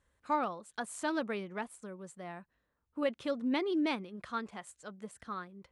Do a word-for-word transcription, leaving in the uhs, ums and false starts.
Carls, a celebrated wrestler, was there, who had killed many men in contests of this kind.